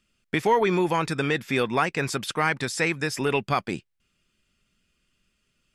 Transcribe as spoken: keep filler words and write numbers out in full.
Before we move on to the midfield, like and subscribe to save this little puppy.